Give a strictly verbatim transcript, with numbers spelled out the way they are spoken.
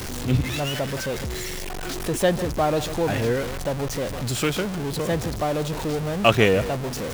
Another double tick. The sentence biological woman. I hear it. Double tick. The switcher? The sentence biological woman. Okay, yeah. Double tick.